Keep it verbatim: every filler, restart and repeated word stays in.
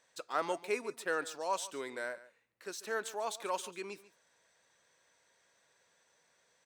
I'm okay with Terrence Ross doing that, because Terrence Ross could also give me